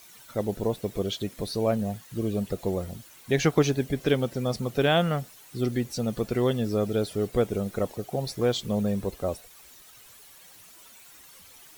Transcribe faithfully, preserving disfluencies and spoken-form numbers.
або просто перешліть посилання друзям та колегам. Якщо хочете підтримати нас матеріально, зробіть це на Patreon за адресою patreon крапка com слеш ноунеймподкаст.